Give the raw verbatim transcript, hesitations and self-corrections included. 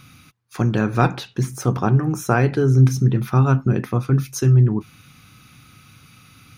Von der Watt- bis zur Brandungsseite sind es mit dem Fahrrad nur etwa fünfzehn Minuten.